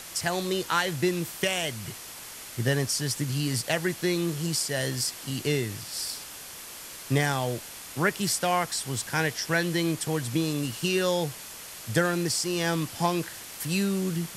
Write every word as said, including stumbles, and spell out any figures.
Tell me I've been fed. He then insisted he is everything he says he is. Now, Ricky Starks was kind of trending towards being the heel during the C M Punk feud